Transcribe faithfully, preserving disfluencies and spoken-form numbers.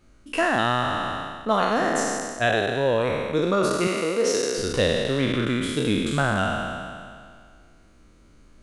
Cat. Lions. Added the boy, with the most innocent attempt to reproduce the dude's manner.